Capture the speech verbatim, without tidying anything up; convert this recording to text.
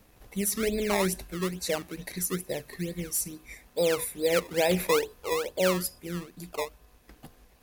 This minimized bullet jump increases the accuracy of rifle, or else being equal.